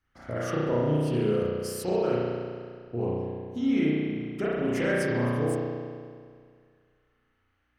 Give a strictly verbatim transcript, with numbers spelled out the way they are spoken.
Хорошо помыть с содой, вот, и у тебя получается морковь.